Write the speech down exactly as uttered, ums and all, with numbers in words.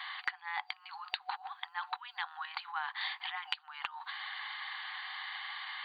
kana nĩ gũtukũ na kwĩna mweri wa rangi mwerũ.